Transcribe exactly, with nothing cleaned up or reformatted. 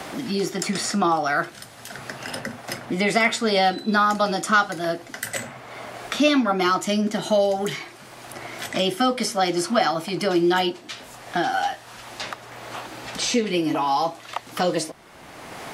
use the two smaller. There's actually a knob on the top of the camera mounting to hold a focus light as well if you're doing night uh, shooting at all. Focus